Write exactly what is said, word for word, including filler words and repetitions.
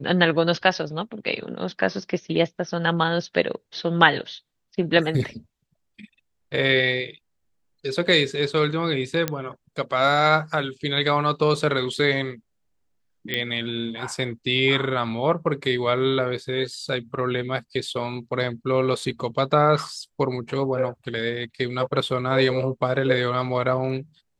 en algunos casos, ¿no? Porque hay unos casos que sí hasta son amados, pero son malos, simplemente. Eh, eso que dice, eso último que dice, bueno, capaz al final y al cabo no todo se reduce en, en el en sentir amor, porque igual a veces hay problemas que son, por ejemplo, los psicópatas, por mucho, bueno, que le dé- que una persona, digamos, un padre le dé un amor a un